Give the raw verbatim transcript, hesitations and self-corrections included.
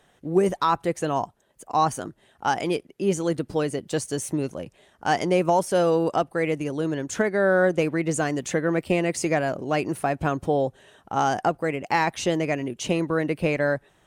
with optics and all. It's awesome. Uh, and it easily deploys it just as smoothly. Uh, and they've also upgraded the aluminum trigger. They redesigned the trigger mechanics. You got a light and five pound pull, uh, upgraded action. They got a new chamber indicator.